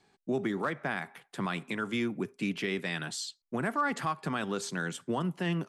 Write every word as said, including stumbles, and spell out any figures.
We'll be right back to my interview with D J Vanis. Whenever I talk to my listeners, one thing